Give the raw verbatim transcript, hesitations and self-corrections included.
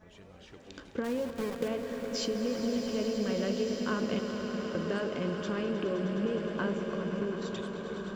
Prior to that, she made me carry my luggage arm at a belt and trying to make us confused.